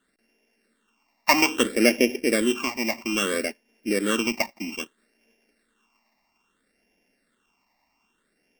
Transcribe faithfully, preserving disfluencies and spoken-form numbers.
Ambos personajes eran hijos de la fundadora, Leonor de Castilla.